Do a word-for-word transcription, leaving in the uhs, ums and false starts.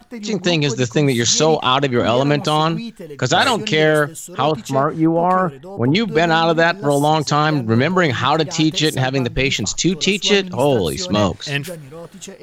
teaching thing is the thing that you're so out of your element on, because I don't care how smart you are. When you've been out of that for a long time, remembering how to teach it and having the patience to teach it, holy smokes. And